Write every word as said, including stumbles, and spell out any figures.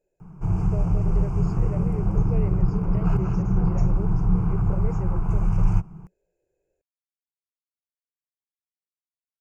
bakongera gusubiramo ibikorwa remezo byangiritse kugira ngo bikomeze gukorwa.